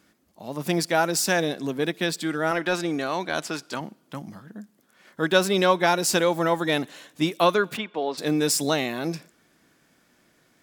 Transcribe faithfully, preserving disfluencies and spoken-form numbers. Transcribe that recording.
All the things God has said in Leviticus, Deuteronomy, doesn't he know? God says, don't, don't murder. Or doesn't he know God has said over and over again, the other peoples in this land